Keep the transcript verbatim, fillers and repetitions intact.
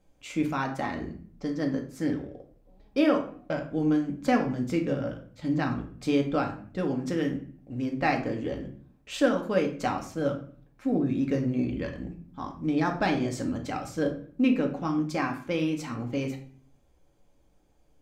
去发展真正的自我。因为呃，我们在我们这个成长阶段，就我们这个年代的人，社会角色赋予一个女人，哦，你要扮演什么角色，那个框架非常非常